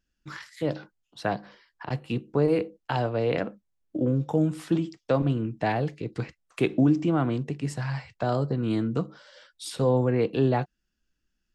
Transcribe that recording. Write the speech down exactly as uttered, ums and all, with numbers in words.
mujer. O sea, aquí puede haber un conflicto mental que tú, que últimamente quizás has estado teniendo sobre la